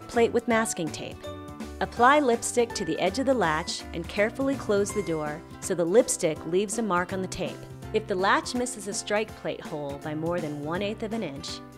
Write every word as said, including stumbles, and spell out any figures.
plate with masking tape. Apply lipstick to the edge of the latch and carefully close the door so the lipstick leaves a mark on the tape. If the latch misses a strike plate hole by more than one eighth of an inch,